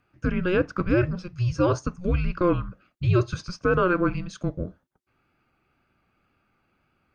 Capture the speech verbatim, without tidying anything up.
Diktatorina jätkab järgmised viis aastat Volli Kalm, nii otsustas tänane valimiskogu.